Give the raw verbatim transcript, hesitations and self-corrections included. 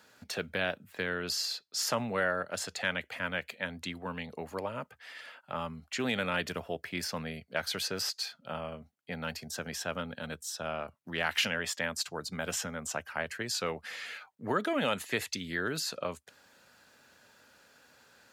Tibet, there's somewhere a satanic panic and deworming overlap. Um, Julian and I did a whole piece on The Exorcist uh, in nineteen seventy-seven and its uh, reactionary stance towards medicine and psychiatry. So we're going on fifty years of